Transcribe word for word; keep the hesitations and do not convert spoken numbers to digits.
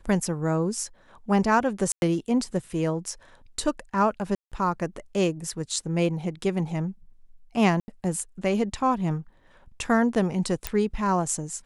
Prince arose, went out of the city into the fields, took out of his pocket the eggs which the maiden had given him, and, as they had taught him, turned them into three palaces,